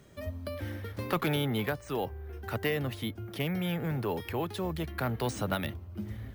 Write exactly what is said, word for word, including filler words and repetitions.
特ににがつを家庭の日県民運動協調月間と定め、